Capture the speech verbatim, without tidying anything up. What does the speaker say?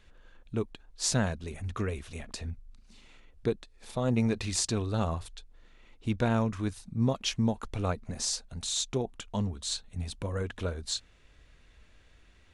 looked sadly and gravely at him, but finding that he still laughed, he bowed with much mock politeness and stalked onwards in his borrowed clothes.